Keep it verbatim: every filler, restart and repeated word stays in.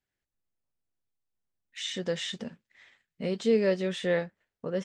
是的，是的。哎，这个就是我的